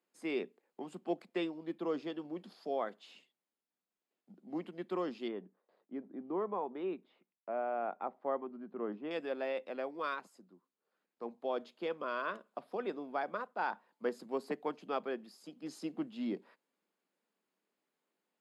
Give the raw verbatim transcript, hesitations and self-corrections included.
C. Vamos supor que tem um nitrogênio muito forte. Muito nitrogênio. E, e normalmente, a, a forma do nitrogênio ela é, ela é um ácido. Então pode queimar a folha, não vai matar. Mas se você continuar, por exemplo, de cinco em cinco dias,